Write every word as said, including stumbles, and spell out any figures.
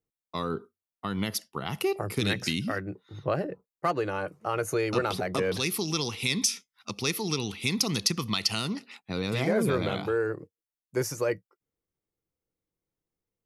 our our next bracket? Our Could next, it be? Our, what? Probably not. Honestly, we're a not pl- that good. A playful little hint? A playful little hint on the tip of my tongue? Do you guys remember? This is like